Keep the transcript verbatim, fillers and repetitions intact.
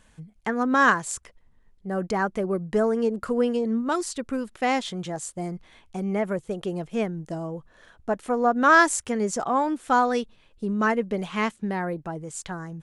and La Masque. No doubt they were billing and cooing in most approved fashion just then, and never thinking of him, though. But for La Masque and his own folly, he might have been half married by this time.